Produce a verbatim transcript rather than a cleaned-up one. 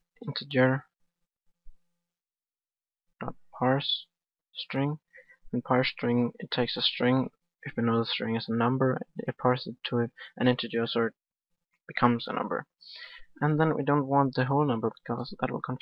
integer dot parse string. In parse string, it takes a string. If we know the string is a number, it parses it to an integer, so it becomes a number. And then we don't want the whole number because that will confuse